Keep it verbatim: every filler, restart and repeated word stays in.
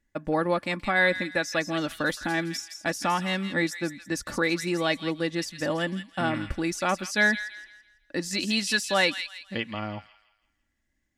a Boardwalk Empire. I think that's like one of the first times I saw him, where he's the, this crazy like religious villain um, mm. police officer. It's, he's just like Eight Mile.